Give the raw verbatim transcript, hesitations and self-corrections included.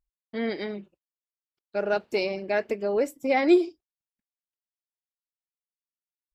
امم جربت ايه؟ جربت اتجوزت يعني؟